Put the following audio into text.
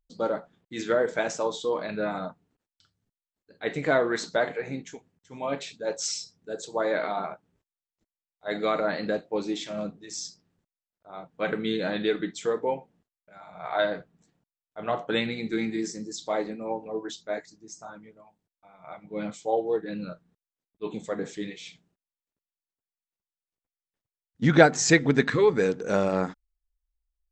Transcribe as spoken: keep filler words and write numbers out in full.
but uh, he's very fast also, and uh, I think I respect him too too much. That's that's why uh, I got uh, in that position. This uh, put me a little bit trouble. Uh, I I'm not planning on doing this in this fight. You know, no respect this time. You know, uh, I'm going forward and uh, looking for the finish. You got sick with the COVID. Uh,